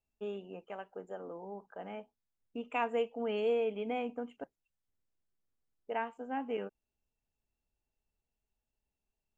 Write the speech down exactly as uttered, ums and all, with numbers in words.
aquela coisa louca, né? E casei com ele, né? Então, tipo, graças a Deus.